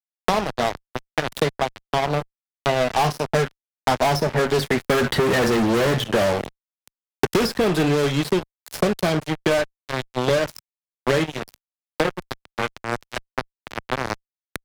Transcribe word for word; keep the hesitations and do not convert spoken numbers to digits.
trauma doctor. Trauma. Uh, also heard, I've also heard this referred to as a wedge dog. But this comes in real useful. Sometimes you've got less radius.